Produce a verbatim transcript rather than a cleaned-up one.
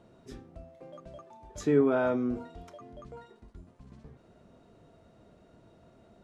to um,